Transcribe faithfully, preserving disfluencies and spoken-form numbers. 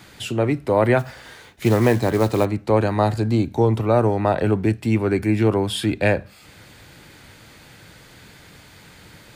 sulla vittoria. Finalmente è arrivata la vittoria martedì contro la Roma e l'obiettivo dei grigiorossi è